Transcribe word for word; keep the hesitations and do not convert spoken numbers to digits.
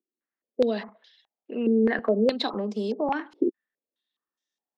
Uầy, ừm, lại còn nghiêm trọng đến thế cơ á?